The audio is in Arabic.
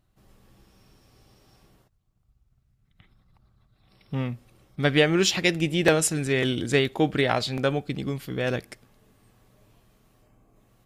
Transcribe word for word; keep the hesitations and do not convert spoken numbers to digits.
مم. ما بيعملوش حاجات جديدة مثلا زي ال... زي كوبري، عشان ده ممكن يكون في بالك.